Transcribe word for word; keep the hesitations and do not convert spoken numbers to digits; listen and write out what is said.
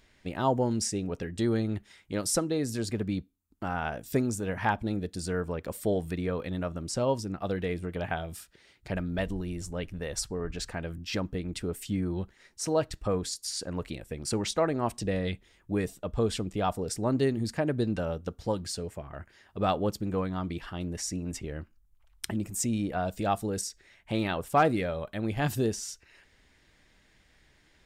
the album, seeing what they're doing. You know, some days there's going to be uh, things that are happening that deserve like a full video in and of themselves. And other days we're going to have kind of medleys like this, where we're just kind of jumping to a few select posts and looking at things. So we're starting off today with a post from Theophilus London, who's kind of been the, the plug so far about what's been going on behind the scenes here. And you can see uh, Theophilus hanging out with five yo, and we have this